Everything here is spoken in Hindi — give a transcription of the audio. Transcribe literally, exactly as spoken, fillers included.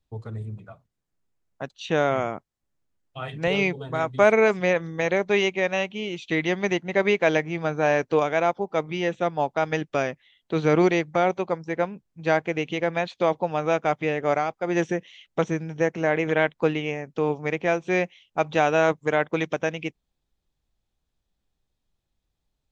मौका नहीं मिला। अच्छा। नहीं, आईपीएल तो मैंने प- अभी। पर मे, मेरे तो ये कहना है कि स्टेडियम में देखने का भी एक अलग ही मजा है। तो अगर आपको कभी ऐसा मौका मिल पाए तो जरूर एक बार तो कम से कम जाके देखिएगा मैच, तो आपको मजा काफी आएगा। और आपका भी जैसे पसंदीदा खिलाड़ी विराट कोहली है, तो मेरे ख्याल से अब ज्यादा विराट कोहली पता नहीं